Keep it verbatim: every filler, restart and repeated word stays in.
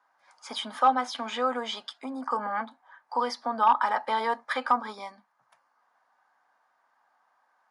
C'est une formation géologique unique au monde, correspondant à la période précambrienne.